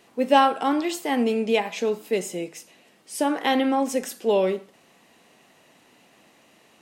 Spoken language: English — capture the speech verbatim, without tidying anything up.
Without understanding the actual physics, some animals exploit